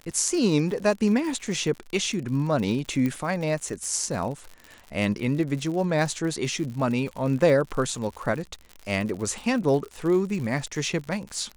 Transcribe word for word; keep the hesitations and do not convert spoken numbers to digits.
It seemed that the mastership issued money to finance itself, and individual masters issued money on their personal credit, and it was handled through the mastership banks.